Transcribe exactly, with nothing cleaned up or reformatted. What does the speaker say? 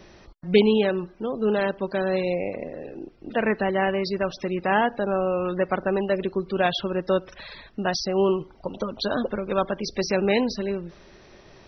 Veníem, no?, d'una època de, de retallades i d'austeritat. En el Departament d'Agricultura, sobretot, va ser un, com tots, eh? però que va patir especialment. Se li